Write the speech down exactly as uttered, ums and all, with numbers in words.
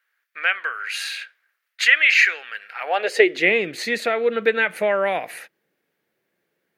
members. Jimmy Schulman. I want to say James. See, so I wouldn't have been that far off.